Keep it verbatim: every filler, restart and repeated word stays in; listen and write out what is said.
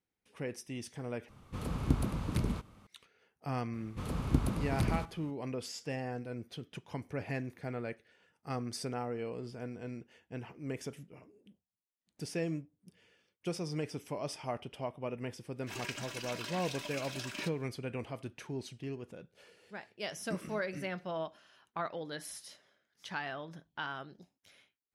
creates these kind of like um yeah hard to understand and to, to comprehend kind of like um scenarios, and and and makes it the same, just as it makes it for us hard to talk about, it makes it for them hard to talk about as well, but they're obviously children, so they don't have the tools to deal with it. Right. Yeah. So for example, our oldest child, um